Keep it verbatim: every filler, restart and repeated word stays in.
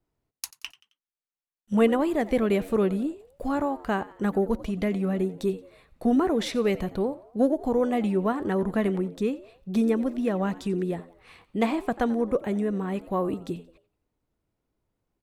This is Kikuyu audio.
Mwena wa irathĩro rĩa bũrũri kwaroka na gũgũtinda riũa rĩingĩ. Kuma rũciũ wetatũ gũgũkorwo na riũa na ũrugarĩ mũingĩ nginya mũthia wa kiumia. Na he bata mũndũ anyue maĩ kwa ũingĩ.